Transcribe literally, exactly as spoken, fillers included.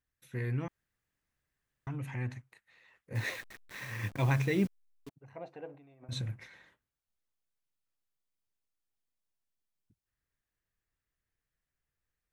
في نوع عامله في حياتك. او هتلاقيه ب خمس تلاف جنيه مثلا.